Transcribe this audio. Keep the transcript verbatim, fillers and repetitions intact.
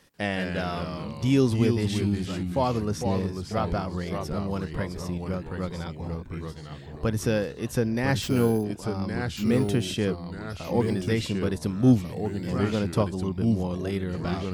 and, and um, deals, deals with issues like fatherlessness, dropout rates, unwanted pregnancy, drug, drug and alcohol abuse. But it's a it's a national, it's a, it's a um, national mentorship um, uh, organization, but it's a movement. And we're going to talk a little bit more later about